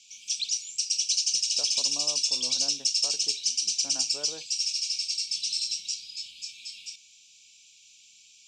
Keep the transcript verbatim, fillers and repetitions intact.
Está formado por los grandes parques y zonas verdes